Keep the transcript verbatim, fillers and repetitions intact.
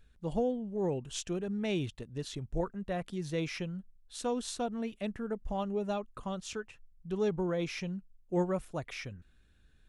The whole world stood amazed at this important accusation, so suddenly entered upon without concert, deliberation, or reflection.